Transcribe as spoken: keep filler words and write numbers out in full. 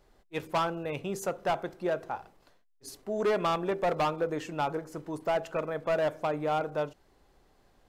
इरफान ने ही सत्यापित किया था। इस पूरे मामले पर बांग्लादेशी नागरिक से पूछताछ करने पर एफ आई आर दर्ज